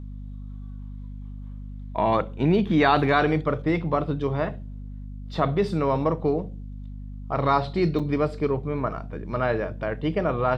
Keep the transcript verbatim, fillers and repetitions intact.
और इन्हीं की यादगार में प्रत्येक वर्ष जो है छब्बीस नवंबर को राष्ट्रीय दुग्ध दिवस के रूप में मनाता मनाया जाता है। ठीक है ना।